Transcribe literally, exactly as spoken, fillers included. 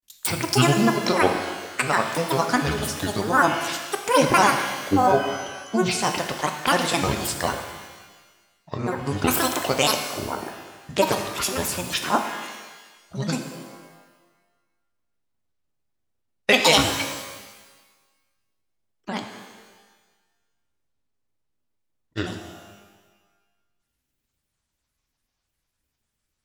ちょっとこの辺のことを、まあ、よくわかんないんですけれども、例えば、こう、コンサートとかあるじゃないですか。あの、文化祭とかで、こう、出たりとかしませんでした？はい。え、え、はい。うん。